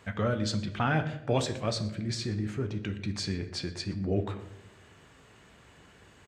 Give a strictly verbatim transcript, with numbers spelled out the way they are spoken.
at gøre ligesom de plejer, bortset fra, som Felice siger lige før, de er dygtige til, til, til woke.